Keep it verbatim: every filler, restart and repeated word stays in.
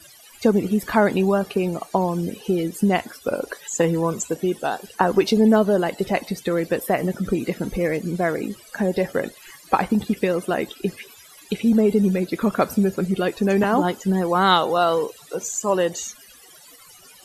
told me that he's currently working on his next book. So he wants the feedback. Uh, which is another like detective story, but set in a completely different period and very kind of different. But I think he feels like if if he made any major cock-ups in this one, he'd like to know now. I'd like to know. Wow, well, a solid